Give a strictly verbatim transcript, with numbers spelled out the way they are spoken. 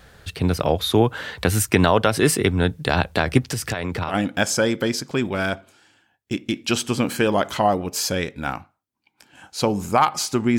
Ich kenne das auch so, dass es genau das ist eben, ne? da, da gibt es keinen Kader. Ein essay basically where it, it just doesn't feel like Kyle would say it now. So that's the reason